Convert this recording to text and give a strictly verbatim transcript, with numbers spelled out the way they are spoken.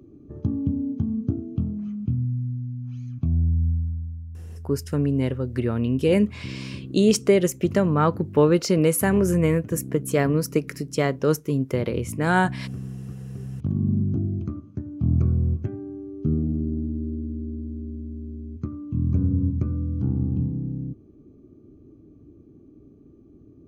изкуства Минерва Грьонинген и ще разпитам малко повече не само за нейната специалност, тъй като тя е доста интересна.